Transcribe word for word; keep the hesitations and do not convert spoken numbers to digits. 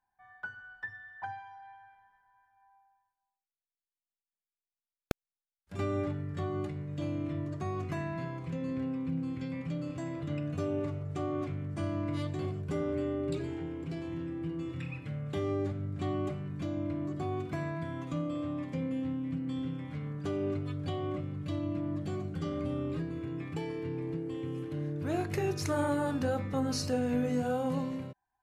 Records lined up on the stereo.